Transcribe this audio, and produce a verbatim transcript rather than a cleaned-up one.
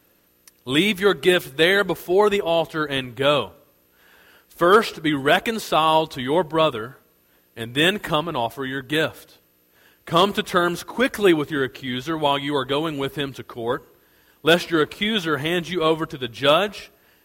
Leave your gift there before the altar and go. First be reconciled to your brother, and then come and offer your gift. Come to terms quickly with your accuser while you are going with him to court, lest your accuser hand you over to the judge,